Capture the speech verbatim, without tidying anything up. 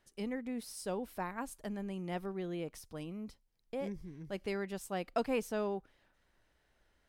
introduced so fast, and then they never really explained it. Mm-hmm. Like they were just like, okay, so